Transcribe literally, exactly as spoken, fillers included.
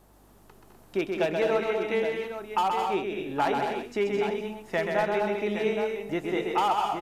कि career oriented आपके life changing seminar लेने के लिए जिससे आप